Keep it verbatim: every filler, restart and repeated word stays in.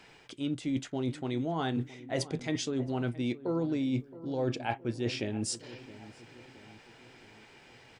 into twenty twenty-one as potentially one of the early large acquisitions.